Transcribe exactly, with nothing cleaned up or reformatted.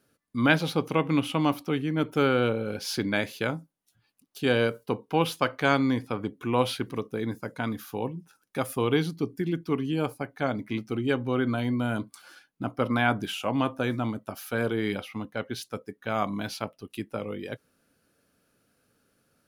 μέσα στο ανθρώπινο σώμα αυτό γίνεται συνέχεια και το πώς θα κάνει, θα διπλώσει η πρωτεΐνη, θα κάνει fold, καθορίζει το τι λειτουργία θα κάνει. Και η λειτουργία μπορεί να είναι να περνάει αντισώματα ή να μεταφέρει, ας πούμε, κάποια συστατικά μέσα από το κύτταρο ή έξω.